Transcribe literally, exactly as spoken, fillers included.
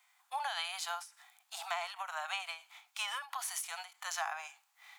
Uno de ellos, Ismael Bordavere, quedó en posesión de esta llave.